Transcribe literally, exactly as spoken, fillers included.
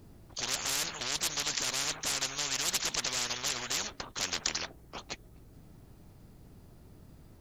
ഖുർആൻ ഓതുന്നത് കറാഹത്താണെന്നോ വിരോധിക്കപ്പെട്ടതാണെന്നോ എവിടെയും കണ്ടിട്ടില്ല.